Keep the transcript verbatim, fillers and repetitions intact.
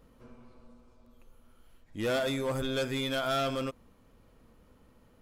يا أيها الذين آمنوا